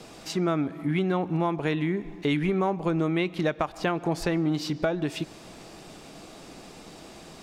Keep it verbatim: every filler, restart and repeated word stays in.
Maximum huit membres élus et huit membres nommés qu'il appartient au conseil municipal de fixer.